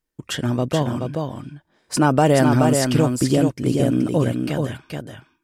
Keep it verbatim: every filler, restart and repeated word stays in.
sedan han var barn. Var barn. Snabbare, Snabbare än hans kropp egentligen orkade. orkade.